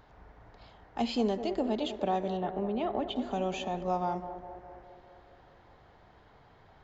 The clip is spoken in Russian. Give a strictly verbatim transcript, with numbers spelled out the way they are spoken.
Афина, ты говоришь правильно, у меня очень хорошая глава.